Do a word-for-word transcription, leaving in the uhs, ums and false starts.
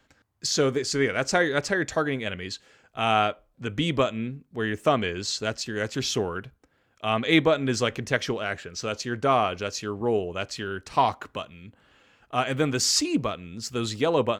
So, th- so yeah, that's how you're, that's how you're targeting enemies. Uh, the B button, where your thumb is, that's your that's your sword. Um, A button is like contextual action, so that's your dodge, that's your roll, that's your talk button. Uh, and then the C buttons, those yellow buttons